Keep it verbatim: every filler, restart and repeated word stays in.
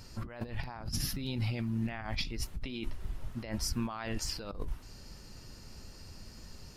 Rather have seen him gnash his teeth than smile so.